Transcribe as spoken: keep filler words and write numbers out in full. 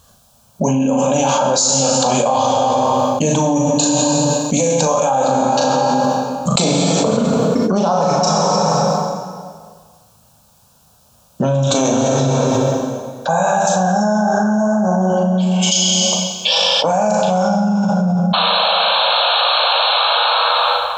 والأغنية حماسية بطريقة يا دود بجد رائعة يا دود. اوكي مين عندك انت؟ مين كده؟